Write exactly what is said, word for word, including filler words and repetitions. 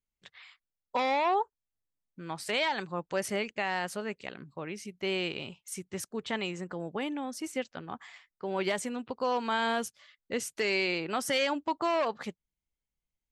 O no sé, a lo mejor puede ser el caso de que a lo mejor y si te, si te escuchan y dicen como, bueno, sí es cierto, ¿no? Como ya siendo un poco más, este, no sé, un poco